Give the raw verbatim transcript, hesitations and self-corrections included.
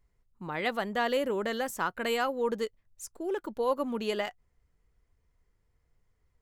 மழை வந்தாலே ரோடெல்லாம் சாக்கடையா ஓடுது, ஸ்கூலுக்கு போக முடியல.